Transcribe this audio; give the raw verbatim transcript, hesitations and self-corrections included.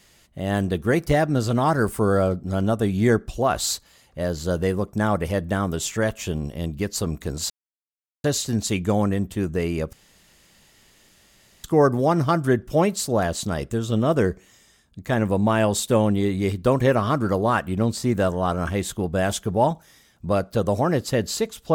And uh, great to have him as an Otter for uh, another year plus as uh, they look now to head down the stretch and, and get some consistency going into the... Uh, scored one hundred points last night. There's another kind of a milestone. You, you don't hit one hundred a lot. You don't see that a lot in high school basketball. But uh, the Hornets had six players